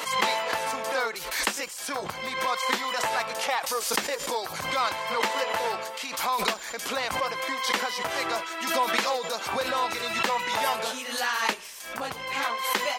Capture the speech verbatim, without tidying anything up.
Too dirty, six two, me bunch for you, that's like a cat versus a pit bull. Gun, no flip bull, keep hunger and plan for the future, cause you figure you gon' be older, way longer than you gon' be younger. Key to life, one pound, bet